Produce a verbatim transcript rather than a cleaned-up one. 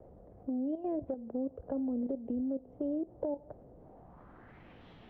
Незабудка, мой любимый цветок.